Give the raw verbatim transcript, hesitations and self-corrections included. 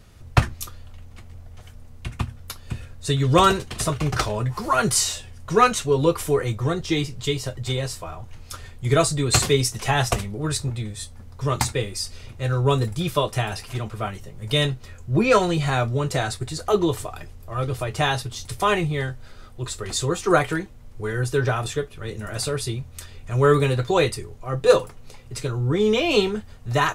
So you run something called grunt. Grunt will look for a grunt J S file. You could also do a space the task name, but we're just going to do grunt space, and it'll run the default task if you don't provide anything. Again, we only have one task, which is uglify. Our uglify task, which is defined in here, looks for a source directory. Where's their JavaScript, right, in our S R C, and where we're going to deploy it to, our build. It's going to rename that